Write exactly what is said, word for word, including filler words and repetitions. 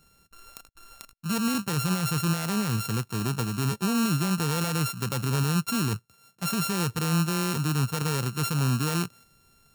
diez mil personas asesinaron en el selecto grupo que tiene un millón de dólares de patrimonio en Chile. Así se desprende de un informe de riqueza mundial